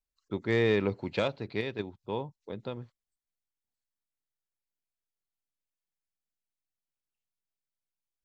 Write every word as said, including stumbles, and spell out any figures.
¿Tú qué lo escuchaste? ¿Qué? ¿Te gustó? Cuéntame.